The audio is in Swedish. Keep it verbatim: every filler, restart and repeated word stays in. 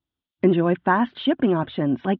Enjoy fast shipping options like